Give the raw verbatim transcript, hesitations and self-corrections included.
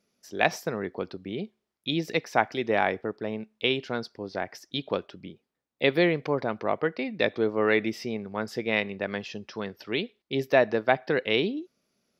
less than or equal to b is exactly the hyperplane A transpose X equal to b. A very important property that we've already seen once again in dimension two and three is that the vector A